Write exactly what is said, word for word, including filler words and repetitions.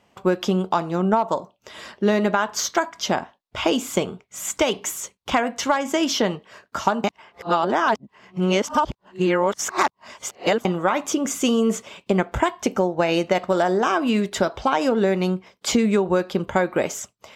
working on your novel. Learn about structure, pacing, stakes, characterization, content, and writing scenes in a practical way that will allow you to apply your learning to your work in progress.